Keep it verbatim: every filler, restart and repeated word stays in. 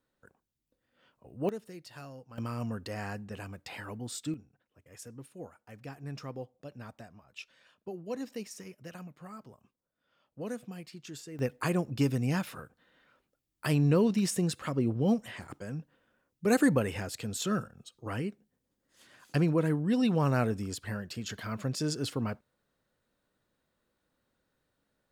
What if they tell my mom or dad that I'm a terrible student? Like I said before, I've gotten in trouble, but not that much. But what if they say that I'm a problem? What if my teachers say that I don't give any effort? I know these things probably won't happen, but everybody has concerns, right? I mean, what I really want out of these parent teacher conferences is for my